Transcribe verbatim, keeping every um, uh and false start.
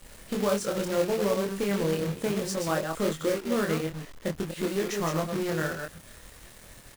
He was of a noble Roman family and famous alike for his great learning and peculiar charm of manner.